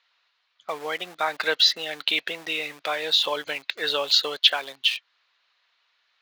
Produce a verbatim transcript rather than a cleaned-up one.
Avoiding bankruptcy and keeping the empire solvent is also a challenge.